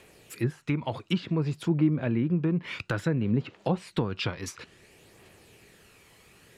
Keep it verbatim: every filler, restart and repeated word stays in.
ist, dem auch ich, muss ich zugeben, erlegen bin, dass er nämlich Ostdeutscher ist.